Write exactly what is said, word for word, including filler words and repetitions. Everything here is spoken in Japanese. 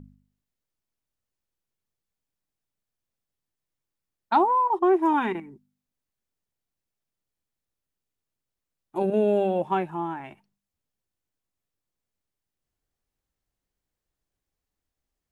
ああ、はいはい。おー、はいはい。